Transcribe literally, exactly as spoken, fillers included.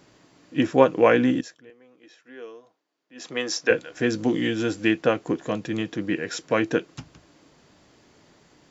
If what Wiley is claiming is real, this means that Facebook users' data could continue to be exploited.